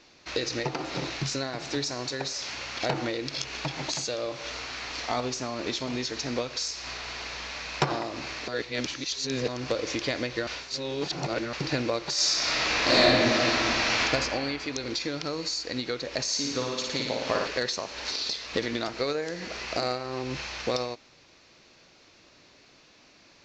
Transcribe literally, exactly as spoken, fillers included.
it's made. So now I have three silencers I've made. So I'll be selling each one of these for ten bucks. Um, or you can choose your own, but if you can't make your own, so ten bucks. And that's only if you live in Chino Hills and you go to S C Village Paintball Park Airsoft. If you do not go there, um, well.